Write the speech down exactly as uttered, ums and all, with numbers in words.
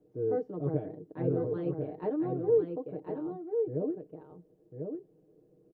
The, Personal okay. preference. I, I don't like okay. it. I don't know really like it. I don't know really really cookout. Really?